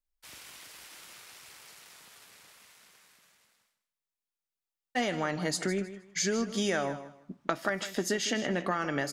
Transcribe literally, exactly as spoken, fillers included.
Today in Wine History, Jules Guyot, a French physician and agronomist,